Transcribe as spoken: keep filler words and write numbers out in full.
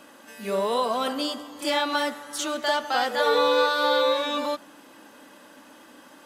यो नित्यमच्युतपदाम्बु